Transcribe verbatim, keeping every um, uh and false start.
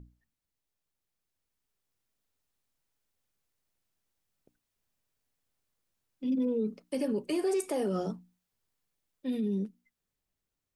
うん。え、でも映画自体は、うん。